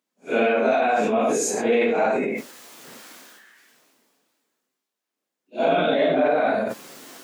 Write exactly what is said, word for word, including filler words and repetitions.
في الغردقه في المناطق الساحليه بتاعتي. لا انا الايام بقى